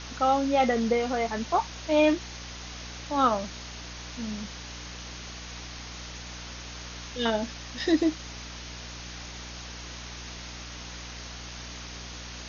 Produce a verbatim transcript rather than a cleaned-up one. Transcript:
con gia đình đều thì hạnh phúc em, đúng không? Ừ. Ờ.